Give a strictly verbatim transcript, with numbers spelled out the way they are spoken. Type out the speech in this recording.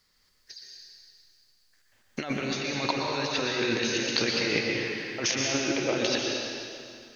No, pero sí que me acuerdo de esto del, del directo, de que al final, al ser